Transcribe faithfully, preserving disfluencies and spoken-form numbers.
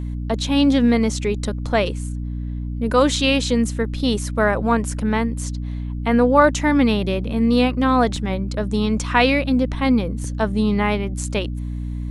a change of ministry took place. Negotiations for peace were at once commenced, and the war terminated in the acknowledgement of the entire independence of the United States.